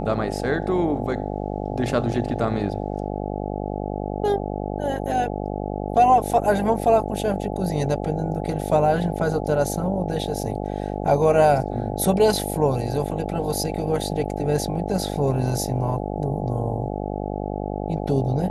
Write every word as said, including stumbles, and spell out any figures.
dar mais certo ou vai deixar do jeito que tá mesmo? Não, é, é, fala, fa- a gente vamos falar com o chefe de cozinha. Dependendo do que ele falar, a gente faz alteração ou deixa assim. Agora, Sim. sobre as flores, eu falei pra você que eu gostaria que tivesse muitas flores assim no, no- no- em tudo, né?